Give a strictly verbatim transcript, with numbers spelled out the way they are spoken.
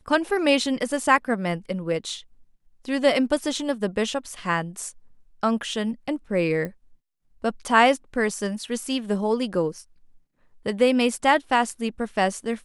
Confirmation is a sacrament in which, through the imposition of the bishop's hands, unction, and prayer, baptized persons receive the Holy Ghost, that they may steadfastly profess their